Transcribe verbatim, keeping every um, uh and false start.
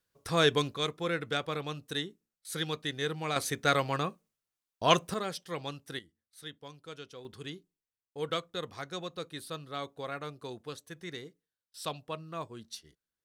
ଅର୍ଥ ଏବଂ କର୍ପୋରେଟ୍ ବ୍ୟାପାର ମନ୍ତ୍ରୀ ଶ୍ରୀମତୀ ନିର୍ମଳା ସୀତାରମଣ, ଅର୍ଥରାଷ୍ଟ୍ର ମନ୍ତ୍ରୀ ଶ୍ରୀ ପଙ୍କଜ ଚୌଧୁରୀ ଓ ଡକ୍ଟର ଭାଗବତ କିଶନ ରାଓ କରାଡଙ୍କ ଉପସ୍ଥିତିରେ ସମ୍ପନ୍ନ ହୋଇଛି।